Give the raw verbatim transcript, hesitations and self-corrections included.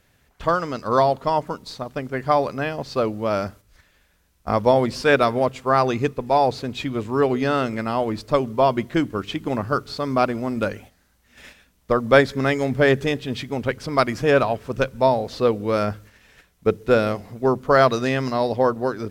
tournament or all conference, I think they call it now. So uh, I've always said I've watched Riley hit the ball since she was real young, and I always told Bobby Cooper she's going to hurt somebody one day. Third baseman ain't going to pay attention. She's going to take somebody's head off with that ball. So, uh, but uh, we're proud of them and all the hard work that